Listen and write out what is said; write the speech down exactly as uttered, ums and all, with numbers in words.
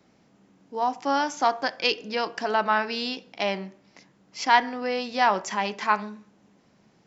waffle Salted Egg Yolk Calamari and Shan Rui Yao Cai Tang